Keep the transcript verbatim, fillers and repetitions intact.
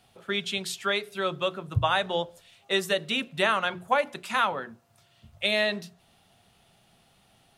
preaching straight through a book of the Bible is that deep down, I'm quite the coward. And